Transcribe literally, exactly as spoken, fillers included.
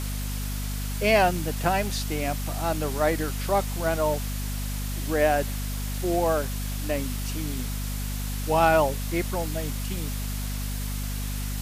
And the timestamp on the Ryder truck rental read four nineteen, while April nineteenth